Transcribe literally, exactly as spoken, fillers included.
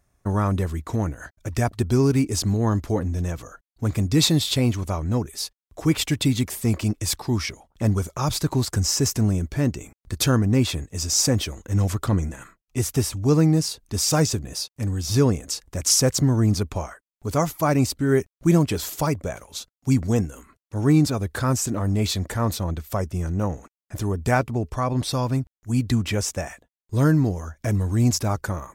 Around every corner, adaptability is more important than ever. When conditions change without notice, quick strategic thinking is crucial. And with obstacles consistently impending, determination is essential in overcoming them. It's this willingness, decisiveness, and resilience that sets Marines apart. With our fighting spirit, we don't just fight battles, we win them. Marines are the constant our nation counts on to fight the unknown. And through adaptable problem solving, we do just that. Learn more at marines dot com.